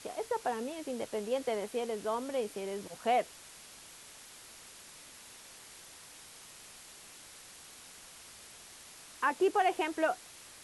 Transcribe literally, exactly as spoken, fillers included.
Esa para mí es independiente de si eres hombre y si eres mujer. Aquí, por ejemplo,